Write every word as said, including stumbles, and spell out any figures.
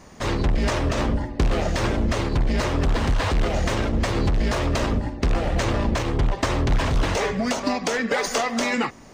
Muito bem dessa mina.